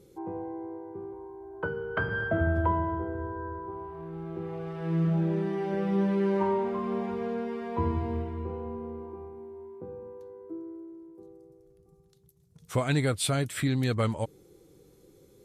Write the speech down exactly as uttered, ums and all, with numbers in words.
Vor einiger Zeit fiel mir beim